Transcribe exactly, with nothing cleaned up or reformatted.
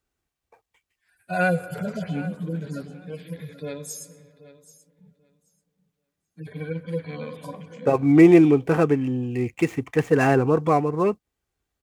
آه، طب مين المنتخب اللي كسب كأس العالم أربع مرات